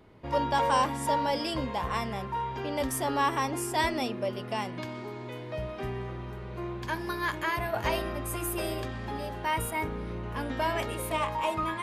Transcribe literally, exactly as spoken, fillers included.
punta ka sa maling daanan, pinagsamahan sana'y balikan. Ang mga araw ay nagsisilipasan, ang bawat isa ay nang